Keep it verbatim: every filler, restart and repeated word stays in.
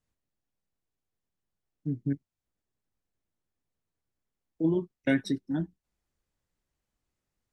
Hı hı. Olur gerçekten.